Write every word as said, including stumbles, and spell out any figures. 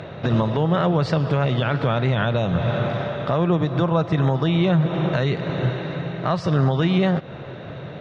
المنظومة أو وسمتها أي جعلت عليها علامة. قوله بالدرة المضية أي أصل المضية